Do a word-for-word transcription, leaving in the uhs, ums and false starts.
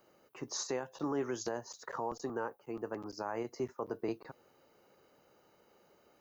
Could certainly resist causing that kind of anxiety for the baker.